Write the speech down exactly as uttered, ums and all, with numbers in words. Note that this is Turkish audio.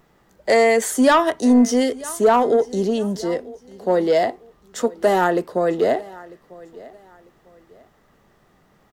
Ee, siyah inci, siyah o iri inci kolye. Çok değerli kolye.